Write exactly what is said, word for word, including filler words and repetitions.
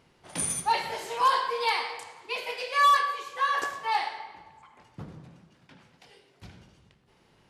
Ви ste životinje! Vi ste divljaci, šta ste?